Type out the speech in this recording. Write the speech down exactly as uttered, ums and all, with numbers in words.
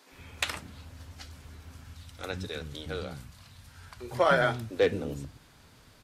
啊，咱这个甜好啊，很快啊，冷两